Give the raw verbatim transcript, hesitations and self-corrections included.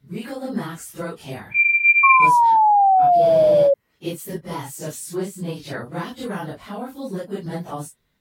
Ricola Max Throat Care. It's the best of Swiss nature wrapped around a powerful liquid menthol